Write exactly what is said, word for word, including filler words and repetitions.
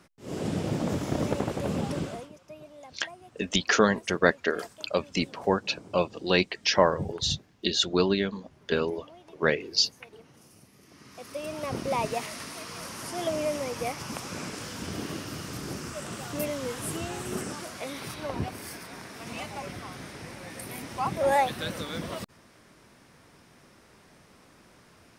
The current director of the Port of Lake Charles is William Bill Reyes. Estoy en la playa. Solo miren allá. Miren el cielo.